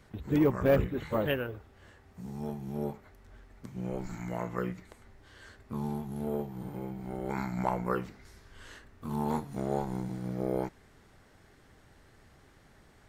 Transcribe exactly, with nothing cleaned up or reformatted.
Just do your best this way. Hello.